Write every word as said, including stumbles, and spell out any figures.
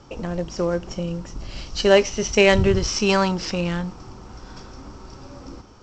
not absorb things. She likes to stay under the ceiling fan.